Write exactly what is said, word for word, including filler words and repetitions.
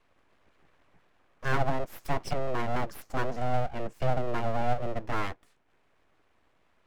I went stretching my legs clumsily and feeling my way in the bath.